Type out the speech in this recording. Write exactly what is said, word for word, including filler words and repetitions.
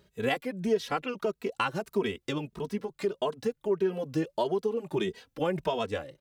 Racket দিয়ে শাটলককে আঘাত করে এবং প্রতিপক্ষের অর্ধেক কোর্টের মধ্যে অবতরণ করে পয়েন্ট পাওয়া যায়।